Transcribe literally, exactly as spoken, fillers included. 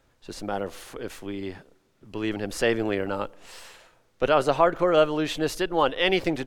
It's just a matter of if we believe in him savingly or not. But I was a hardcore evolutionist, didn't want anything to